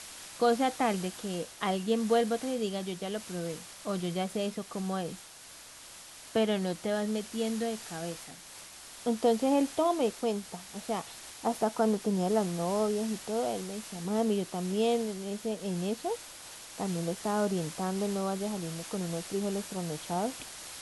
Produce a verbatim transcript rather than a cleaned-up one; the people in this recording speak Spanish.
Cosa tal de que alguien vuelva otra y diga, yo ya lo probé, o yo ya sé eso cómo es, pero no te vas metiendo de cabeza. Entonces él todo me cuenta, o sea, hasta cuando tenía las novias y todo, él me decía, mami, yo también en, ese, en eso, también le estaba orientando, no vaya a salirme con unos frijoles trasnochados,